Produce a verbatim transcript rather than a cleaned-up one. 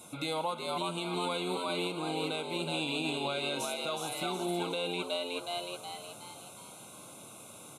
بربهم ويؤمنون به ويستغفرون